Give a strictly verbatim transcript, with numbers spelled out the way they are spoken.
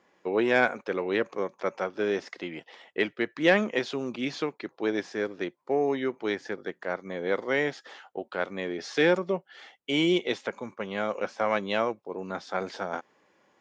Voy a te lo voy a pro tratar de describir. El pepián es un guiso que puede ser de pollo, puede ser de carne de res o carne de cerdo, y está acompañado está bañado por una salsa